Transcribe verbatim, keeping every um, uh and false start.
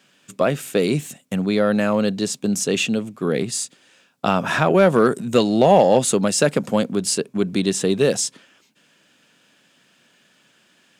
by faith, and we are now in a dispensation of grace. Um, however, the law, so my second point would would be to say this.